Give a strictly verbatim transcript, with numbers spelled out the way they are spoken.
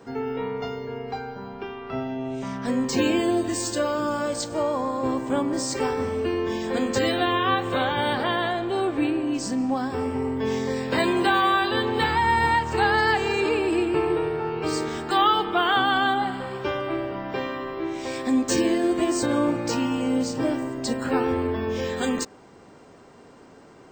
Until the stars fall from the sky, until I find a reason why. And darling, as the years go by, until there's no tears left to cry.